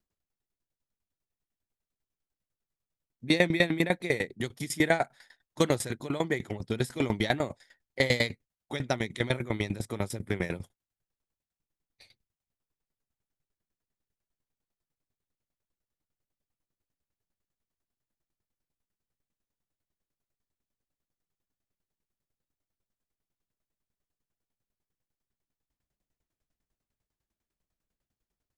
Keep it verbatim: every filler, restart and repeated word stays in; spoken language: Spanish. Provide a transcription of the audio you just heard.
Bien, bien, mira que yo quisiera conocer Colombia y como tú eres colombiano, eh, cuéntame, ¿qué me recomiendas conocer primero?